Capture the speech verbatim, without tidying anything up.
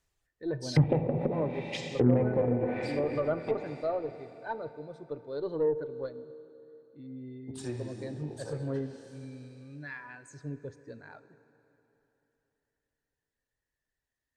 Él es buena. Como que lo, ponen, lo, lo dan por sentado de que, ah, no, como es superpoderoso debe ser bueno. Y sí, como que eso sí, es muy, mmm, nah, eso es muy cuestionable.